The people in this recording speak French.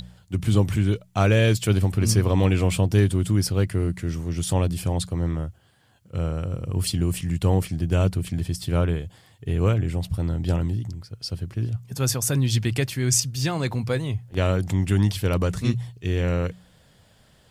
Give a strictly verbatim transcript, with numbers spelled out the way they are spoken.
de plus en plus à l'aise. Tu vois, des fois, on peut laisser mmh. vraiment les gens chanter et tout et tout. Et c'est vrai que, que je, je sens la différence quand même euh, au, fil, au fil du temps, au fil des dates, au fil des festivals. Et, et ouais, les gens se prennent bien la musique, donc ça, ça fait plaisir. Et toi, sur scène du J P K, tu es aussi bien accompagné. Il y a donc Johnny qui fait la batterie. Mmh. Et, euh,